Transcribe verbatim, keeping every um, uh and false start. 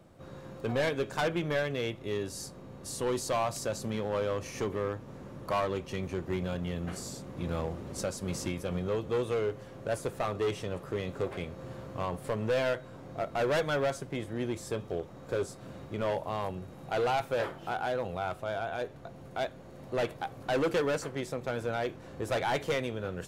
The, mar the kalbi marinade is soy sauce, sesame oil, sugar, garlic, ginger, green onions, you know, sesame seeds. I mean, those, those are, that's the foundation of Korean cooking. Um, from there, I, I write my recipes really simple because, you know, um, I laugh at, I, I don't laugh, I, I, I, I like, I, I look at recipes sometimes and I, it's like I can't even understand